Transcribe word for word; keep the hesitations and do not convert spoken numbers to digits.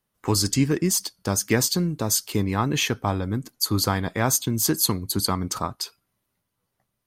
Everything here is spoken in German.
Positiver ist, dass gestern das kenianische Parlament zu seiner ersten Sitzung zusammentrat.